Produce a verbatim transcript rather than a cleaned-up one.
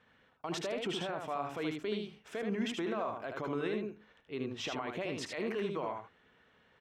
Og en status her fra, fra F B. Fem nye spillere er kommet ind. En jamaikansk angriber,